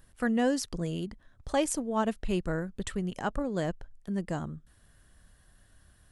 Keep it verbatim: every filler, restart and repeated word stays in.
For nosebleed, place a wad of paper between the upper lip and the gum.